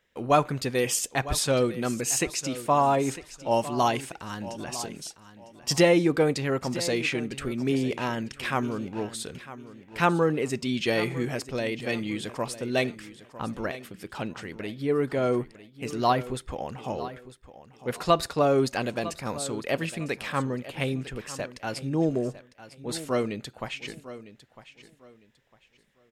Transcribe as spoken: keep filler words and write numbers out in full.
Welcome to this episode number sixty-five of Life and Lessons. Today you're going to hear a conversation between me and Cameron Rawson. Cameron is a D J who has played venues across the length and breadth of the country, but a year ago his life was put on hold. With clubs closed and events cancelled, everything that Cameron came to accept as normal was thrown into question.